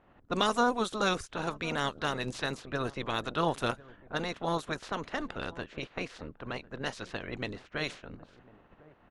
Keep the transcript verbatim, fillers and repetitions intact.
The mother was loath to have been outdone in sensibility by the daughter, and it was with some temper that she hastened to make the necessary ministrations.